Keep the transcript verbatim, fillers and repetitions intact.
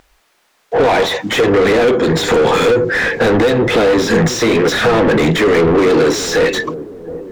White generally opens for her, and then plays and sings harmony during Wheeler's set.